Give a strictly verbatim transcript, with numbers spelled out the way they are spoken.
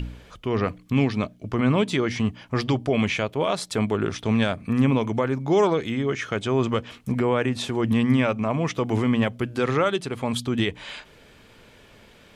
тоже нужно упомянуть, и очень жду помощи от вас, тем более, что у меня немного болит горло, и очень хотелось бы говорить сегодня не одному, чтобы вы меня поддержали. Телефон в студии